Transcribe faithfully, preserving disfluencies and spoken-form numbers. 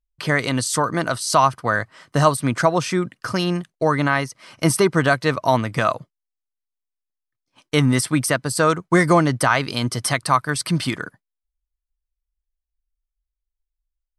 carry an assortment of software that helps me troubleshoot, clean, organize, and stay productive on the go. In this week's episode, we're going to dive into Tech Talker's computer.